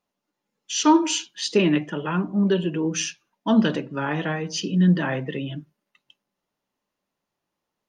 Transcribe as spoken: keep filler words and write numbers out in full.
Soms stean ik te lang ûnder de dûs omdat ik weireitsje yn in deidream.